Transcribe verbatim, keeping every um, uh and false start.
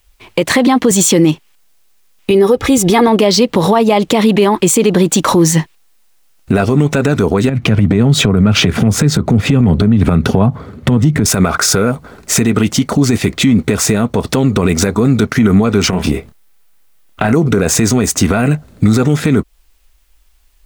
est très bien positionnée. Une reprise bien engagée pour Royal Caribbean et Celebrity Cruises. La remontada de Royal Caribbean sur le marché français se confirme en deux mille vingt-trois, tandis que sa marque sœur, Celebrity Cruises effectue une percée importante dans l'Hexagone depuis le mois de janvier. À l'aube de la saison estivale, nous avons fait le